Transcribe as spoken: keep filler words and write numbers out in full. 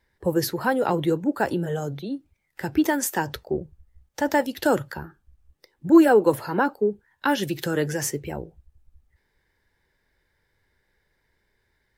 Po wysłuchaniu audiobooka i melodii kapitan statku, tata Wiktorka, bujał go w hamaku, aż Wiktorek zasypiał.